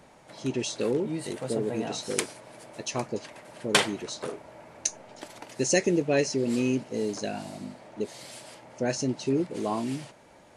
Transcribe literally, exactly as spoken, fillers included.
Heater stove. Use it for something heater else. Stove. A chocolate portable heater stove. The second device you will need is um, the fluorescent tube, a long